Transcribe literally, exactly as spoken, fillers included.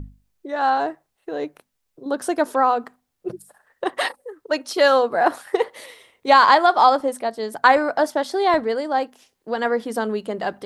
Yeah. He like looks like a frog. Like chill, bro. Yeah, I love all of his sketches. I especially I really like whenever he's on Weekend Update.